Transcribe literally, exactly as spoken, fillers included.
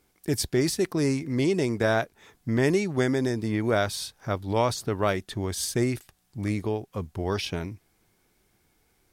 It's basically meaning that many women in the U S have lost the right to a safe, legal abortion.